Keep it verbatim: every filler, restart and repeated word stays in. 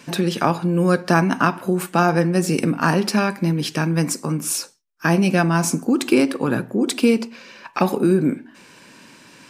Natürlich auch nur dann abrufbar, wenn wir sie im Alltag, nämlich dann, wenn es uns einigermaßen gut geht oder gut geht, auch üben.